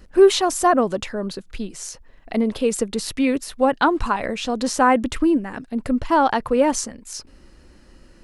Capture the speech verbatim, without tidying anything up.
Who shall settle the terms of peace? And in case of disputes, what umpire shall decide between them and compel acquiescence?